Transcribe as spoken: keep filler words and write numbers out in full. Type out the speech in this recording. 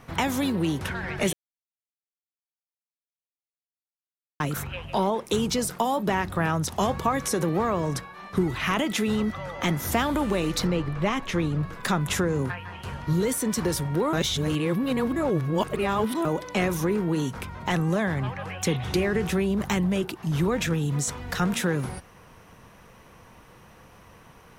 Every week, as life, all ages, all backgrounds, all parts of the world, who had a dream and found a way to make that dream come true. Listen to this world every week and learn to dare to dream and make your dreams come true.